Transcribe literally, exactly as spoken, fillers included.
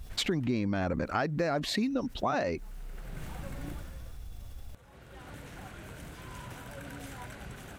string game out of it. I, I've seen them play.